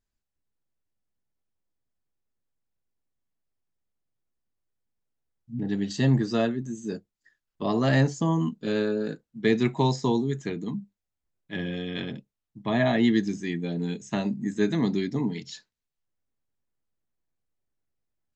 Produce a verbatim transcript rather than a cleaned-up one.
Verebileceğim güzel bir dizi. Vallahi en son e, Better Call Saul'u bitirdim. E, Bayağı iyi bir diziydi. Hani sen izledin mi, duydun mu hiç?